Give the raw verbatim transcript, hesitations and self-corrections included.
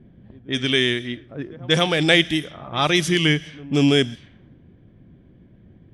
ഇതിൽ ഇദ്ദേഹം N I T R I സിയിൽ നിന്ന്